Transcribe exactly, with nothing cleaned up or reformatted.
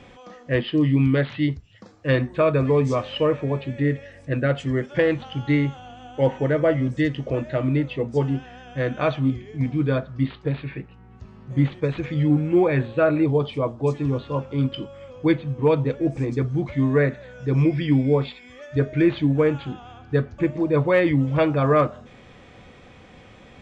and show you mercy, and tell the Lord you are sorry for what you did, and that you repent today of whatever you did to contaminate your body. And as we you do that, be specific. Be specific. You know exactly what you have gotten yourself into, which brought the opening, the book you read, the movie you watched, the place you went to, the people, the where you hang around.